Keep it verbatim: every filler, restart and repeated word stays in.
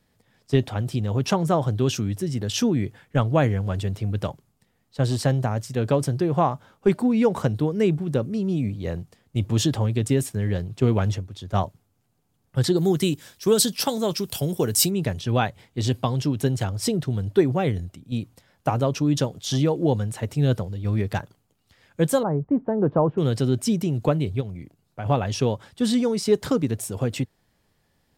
这些团体呢会创造很多属于自己的术语，让外人完全听不懂。像是山达基的高层对话会故意用很多内部的秘密语言，你不是同一个阶层的人就会完全不知道。而这个目的除了是创造出同伙的亲密感之外，也是帮助增强信徒们对外人的敌意，打造出一种只有我们才听得懂的优越感。而再来第三个招数呢，叫做既定观点用语。白话来说，就是用一些特别的词汇去